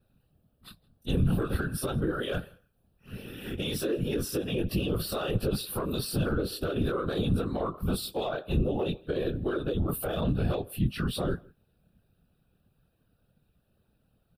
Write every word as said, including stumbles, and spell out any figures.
in northern Siberia. He said he is sending a team of scientists from the center to study the remains and mark the spot in the lake bed where they were found to help future